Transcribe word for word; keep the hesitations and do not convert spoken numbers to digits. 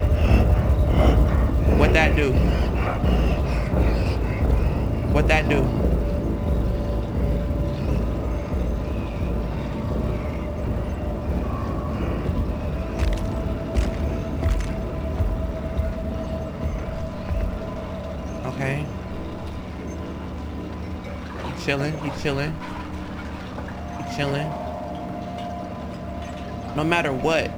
What that do? What that do? Okay. He chilling, he chilling. He chilling. No matter what,